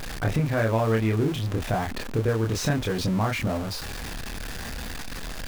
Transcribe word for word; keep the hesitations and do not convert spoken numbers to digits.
I think I have already alluded to the fact that there were dissenters in Marshmallows.